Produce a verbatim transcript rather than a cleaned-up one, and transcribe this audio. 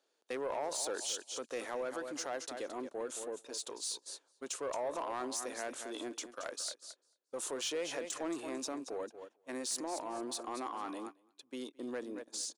They were all searched, but they however contrived to get on board four pistols, which were all the arms they had for the enterprise. Though Forget had twenty hands on board, and his small arms on the awning to be in readiness.